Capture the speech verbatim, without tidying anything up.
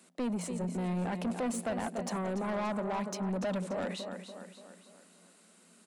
Be this as it may, I confess that at the time I rather liked him the better for it.